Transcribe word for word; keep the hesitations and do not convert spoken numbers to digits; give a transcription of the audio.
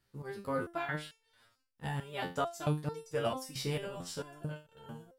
wordt het code paars. Uh, ja, dat zou ik dan niet willen adviseren als uh, uh,